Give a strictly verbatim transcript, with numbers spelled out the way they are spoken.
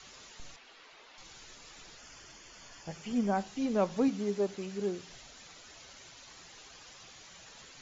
Афина, Афина, выйди из этой игры!